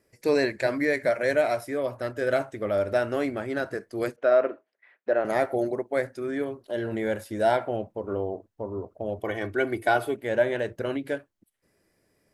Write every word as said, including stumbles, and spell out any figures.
Esto del cambio de carrera ha sido bastante drástico, la verdad, ¿no? Imagínate tú estar de la nada con un grupo de estudios en la universidad, como por lo, por lo- como por ejemplo en mi caso, que era en electrónica,